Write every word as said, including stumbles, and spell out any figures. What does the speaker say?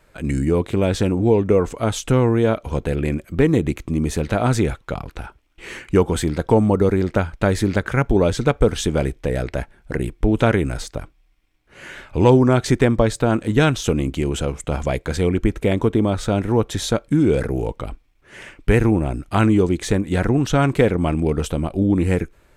newyorkilaisen Waldorf Astoria-hotellin Benedict-nimiseltä asiakkaalta, joko siltä kommodorilta tai siltä krapulaiselta pörssivälittäjältä, riippuu tarinasta. Lounaaksi tempaistaan Janssonin kiusausta, vaikka se oli pitkään kotimaassaan Ruotsissa yöruoka. Perunan, anjoviksen ja runsaan kerman muodostama uuniherkku